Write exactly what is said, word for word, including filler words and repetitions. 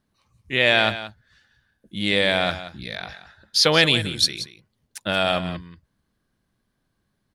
Yeah. Yeah. Yeah. So, so anywhoosie. Um,